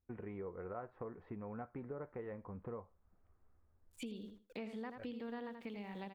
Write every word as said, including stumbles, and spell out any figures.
el río, ¿verdad? Solo, sino una píldora que ella encontró. Sí, es la píldora la que le da la